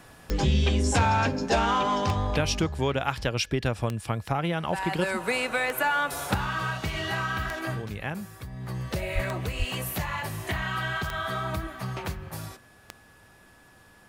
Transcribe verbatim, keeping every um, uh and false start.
Das Stück wurde acht Jahre später von Frank Farian aufgegriffen. Boney M.